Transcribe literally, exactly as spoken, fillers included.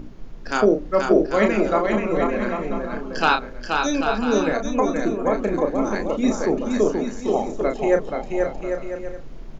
ผูกระบุไว้ในรัฐธรรมนูญนะครับซึ่งรัฐธรรมนูญเนี่ยต้องถือว่าเป็นกฎหมายที่สูงสุดของประเทศประเทศ